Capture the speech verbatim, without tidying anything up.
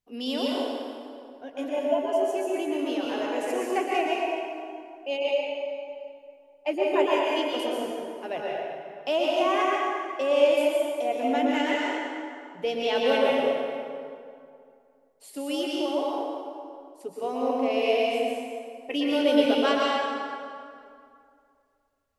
¿Mío? En realidad no sé si es primo mío. A ver, resulta que eh, es de María Cosas. A ver, ella es hermana de mi abuelo. Su hijo, supongo que es primo de mi papá.